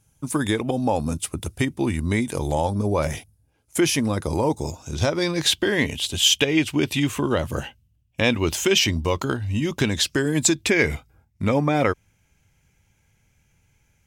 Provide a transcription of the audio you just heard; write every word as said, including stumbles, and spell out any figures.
unforgettable moments with the people you meet along the way. Fishing like a local is having an experience that stays with you forever. And with Fishing Booker, you can experience it too, no matter